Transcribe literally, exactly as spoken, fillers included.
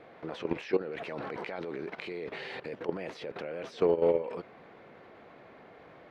una soluzione, perché è un peccato che, che eh, Pomezia attraverso